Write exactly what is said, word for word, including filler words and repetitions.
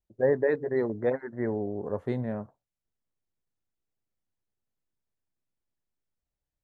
زي بدري وجافي ورافينيا.